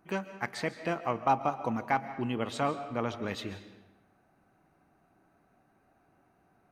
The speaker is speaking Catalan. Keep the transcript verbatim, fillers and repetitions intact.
que accepta el Papa com a cap universal de l'Església.